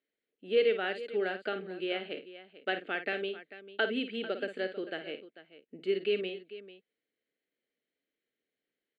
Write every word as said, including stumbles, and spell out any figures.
یہ رواج تھوڑا کم ہو گیا ہے، پر فاٹا میں ابھی بھی بکثرت ہوتا ہے۔ جرگے میں